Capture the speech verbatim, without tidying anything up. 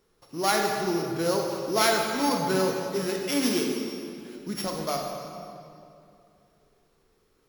Lighter fluid bill. Lighter fluid bill is an idiot. We talk about